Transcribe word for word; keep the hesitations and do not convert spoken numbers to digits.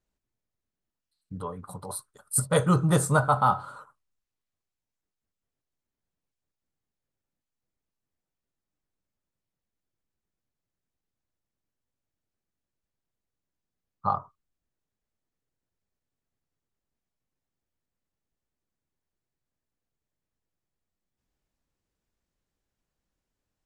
ひどいことするやつがいるんですな。あ、